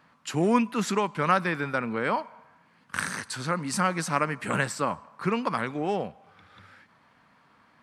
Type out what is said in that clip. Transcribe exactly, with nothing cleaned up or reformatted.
좋은 뜻으로 변화되어야 된다는 거예요. 아, 저 사람 이상하게 사람이 변했어, 그런 거 말고